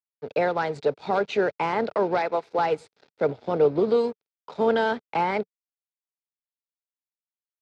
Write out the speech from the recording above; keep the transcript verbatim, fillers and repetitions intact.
Airlines departure and arrival flights from Honolulu, Kona, and